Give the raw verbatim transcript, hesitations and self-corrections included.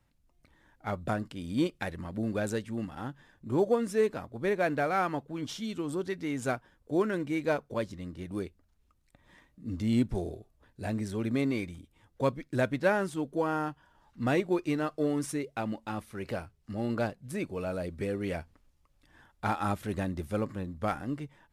A banki ati mabungwe azachuma ndiokonzeka kupereka ndalama ku ntchito zoteteza kuonongeka kwa chilengedwe. Ndipo langizo limeneli lapitanso kwa maiko ena onse a mu Africa monga dziko la Liberia. A African Development Bank